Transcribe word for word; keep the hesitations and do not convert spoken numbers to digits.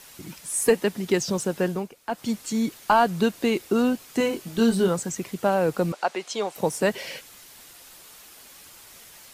Cette application s'appelle donc Appetit, A deux P E T deux E, hein, ça s'écrit pas comme appétit en français.